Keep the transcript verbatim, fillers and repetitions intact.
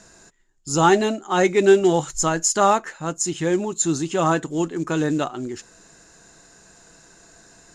Seinen eigenen Hochzeitstag hat sich Helmut zur Sicherheit rot im Kalender angestrichen.